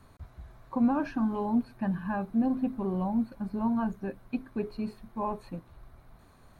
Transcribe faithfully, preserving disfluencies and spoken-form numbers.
Commercial loans can have multiple loans as long as the equity supports it.